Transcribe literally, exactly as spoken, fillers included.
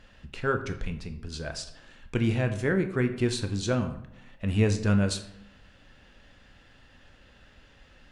character painting possessed, but he had very great gifts of his own, and he has done us